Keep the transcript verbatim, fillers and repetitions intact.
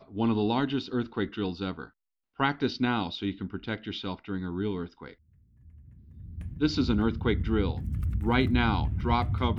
one of the largest earthquake drills ever. Practice now so you can protect yourself during a real earthquake. This is an earthquake drill. Right now, drop cover.